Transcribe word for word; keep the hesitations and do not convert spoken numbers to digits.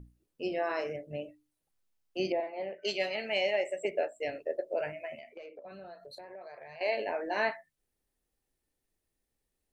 Y yo, ay, Dios mío. Y yo en el, y yo en el medio de esa situación, te, te podrás imaginar. Y ahí fue cuando entonces lo agarré a él, a hablar.